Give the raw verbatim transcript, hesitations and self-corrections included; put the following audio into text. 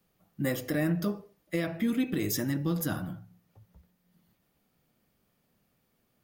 Nel Trento e a più riprese nel Bolzano.